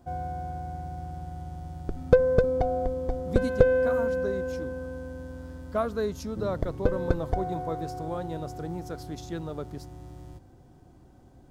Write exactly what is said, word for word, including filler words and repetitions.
Видите, каждое чудо, каждое чудо, о котором мы находим повествование на страницах Священного Писания,